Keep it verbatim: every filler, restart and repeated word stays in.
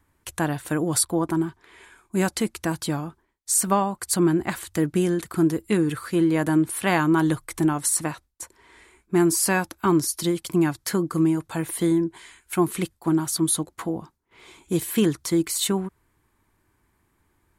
för åskådarna, och jag tyckte att jag, svagt som en efterbild, kunde urskilja den fräna lukten av svett med en söt anstrykning av tuggummi och parfym från flickorna som såg på, i filttygskjol